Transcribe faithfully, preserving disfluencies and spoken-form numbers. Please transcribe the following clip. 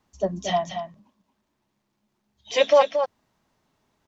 than ten. Two plus